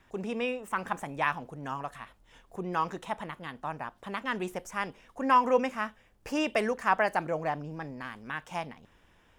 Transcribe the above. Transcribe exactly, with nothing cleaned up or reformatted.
คุณพี่ไม่ฟังคำสัญญาของคุณน้องหรอกค่ะคุณน้องคือแค่พนักงานต้อนรับพนักงานรีเซพชันคุณน้องรู้ไหมคะพี่เป็นลูกค้าประจำโรงแรมนี้มันนานมากแค่ไหน